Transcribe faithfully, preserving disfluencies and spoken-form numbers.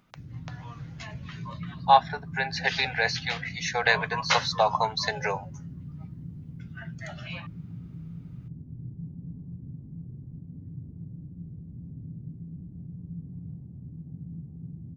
After the prince had been rescued, he showed evidence of Stockholm Syndrome.